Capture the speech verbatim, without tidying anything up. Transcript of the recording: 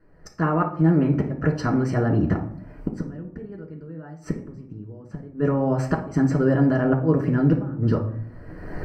stava finalmente approcciandosi alla vita. Insomma, era un periodo che doveva essere positivo, sarebbero stati senza dover andare al lavoro fino al due maggio,